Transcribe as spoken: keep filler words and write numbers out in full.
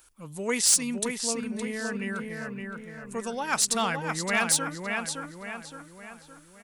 A voice seemed to float near, near, near, near. For the last time, will you answer? You answer? You answer? You answer?